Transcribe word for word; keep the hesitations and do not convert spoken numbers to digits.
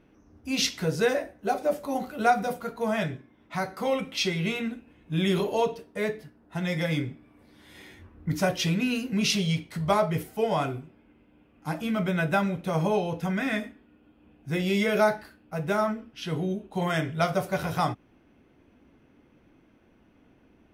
איש כזה, לאו דווקא, לאו דווקא כהן, הכל כשירים לראות את הנגעים. מצד שני, מי שיקבע בפועל האם הבן אדם הוא טהור או טמא, זה יהיה רק אדם שהוא כהן, לאו דווקא חכם.